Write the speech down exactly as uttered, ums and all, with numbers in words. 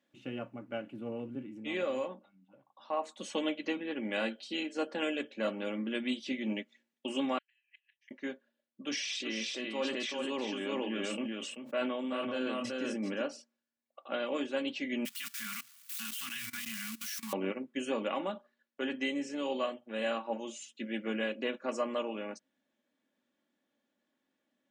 bir şey yapmak belki zor olabilir izin Yo, alamayınca. hafta sonu gidebilirim ya ki zaten öyle planlıyorum. Böyle bir iki günlük uzun vadeli çünkü duş şeyi, işte tuvalet işi zor oluyor biliyorsun. biliyorsun. Ben onlarda titizim biraz. Ee, O yüzden iki günlük yapıyorum. Ee, Sonra evime geliyorum, duşumu alıyorum. Güzel oluyor ama böyle denizin olan veya havuz gibi böyle dev kazanlar oluyor mesela.